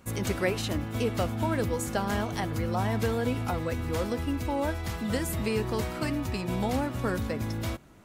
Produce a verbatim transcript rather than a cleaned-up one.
Integration. If affordable style and reliability are what you're looking for, this vehicle couldn't be more perfect.